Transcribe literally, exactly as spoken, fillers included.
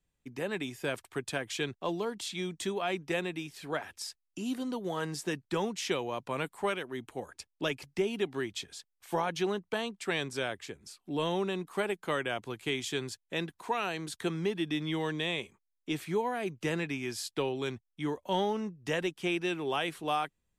Identity theft protection alerts you to identity threats, even the ones that don't show up on a credit report, like data breaches, fraudulent bank transactions, loan and credit card applications, and crimes committed in your name. If your identity is stolen, your own dedicated LifeLock